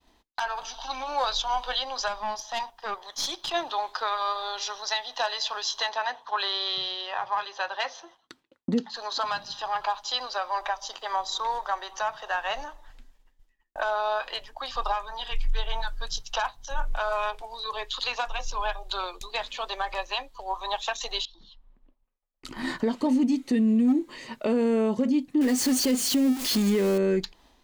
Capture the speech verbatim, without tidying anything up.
Alors du coup, nous, sur Montpellier, nous avons cinq boutiques. Donc, euh, je vous invite à aller sur le site internet pour les avoir les adresses. De... Parce que nous sommes à différents quartiers. Nous avons le quartier Clémenceau, Gambetta, près d'Arène. Euh, et du coup, il faudra venir récupérer une petite carte euh, où vous aurez toutes les adresses et horaires de, d'ouverture des magasins pour venir faire ces défis. Alors, quand vous dites « nous », euh, redites-nous l'association qui... Euh...